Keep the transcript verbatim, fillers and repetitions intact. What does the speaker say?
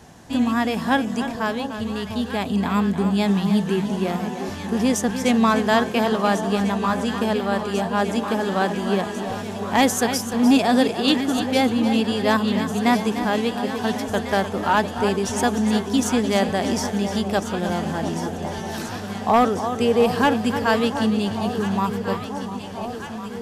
तुम्हारे हर दिखावे की नेकी का इनाम दुनिया में ही दे दिया है। तुझे सबसे मालदार कहलवा दिया, नमाजी कहलवा दिया, हाजी कहलवा दिया। ऐ शख्स, तूने अगर एक रुपया भी मेरी राह में बिना दिखावे के खर्च करता तो आज तेरे सब नेकी से ज़्यादा इस नेकी का पलड़ा भारी होता और तेरे हर दिखावे की नेकी को माफ़ कर